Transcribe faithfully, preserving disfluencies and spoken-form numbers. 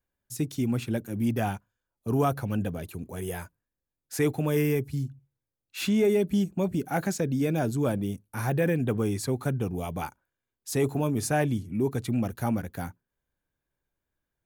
suke mashi laƙabi da ruwa kamar da bakin ƙwarya. Sai kuma yayyafi. Shi yayyafi mafi akasari yana zuwa ne a hadarin da bai saukar da ruwa ba. Sai kuma misali lokacin marka-marka.